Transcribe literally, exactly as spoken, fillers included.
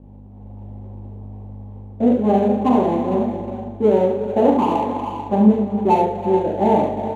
It was, however, still so hot from his flight through the air